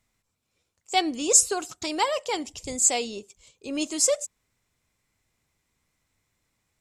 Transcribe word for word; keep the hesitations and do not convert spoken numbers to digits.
Tamedyezt ur teqqim ara kan deg tensayit, imi tusa-d